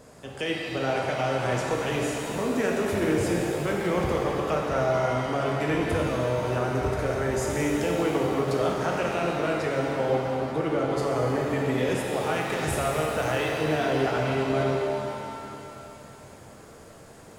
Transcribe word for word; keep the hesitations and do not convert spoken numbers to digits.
قيد بلارك على هايسكول عيس runtii hadduu fiiraysid bangi horta wuxuu ka qaataa maalgelinta yani dadka ra'iisley qayb weyn oo ku jira hadda qaana branchigan oo guriga aan soo raacnay B B S waxay ka xisaaban tahay in ay yani